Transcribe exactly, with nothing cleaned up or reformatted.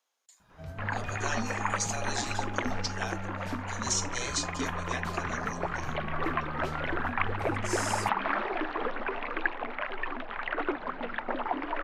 La medalla està regida per un jurat que decideix qui ha guanyat cada ronda.